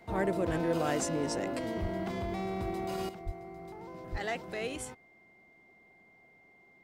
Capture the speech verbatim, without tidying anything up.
Part of what underlies music. I like bass.